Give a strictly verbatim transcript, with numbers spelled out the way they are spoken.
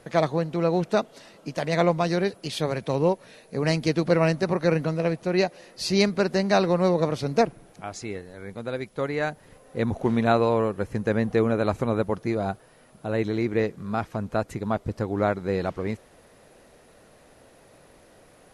que a la juventud le gusta y también a los mayores, y sobre todo es una inquietud permanente porque el Rincón de la Victoria siempre tenga algo nuevo que presentar. Así es, el Rincón de la Victoria hemos culminado recientemente una de las zonas deportivas al aire libre más fantástica, más espectacular de la provincia.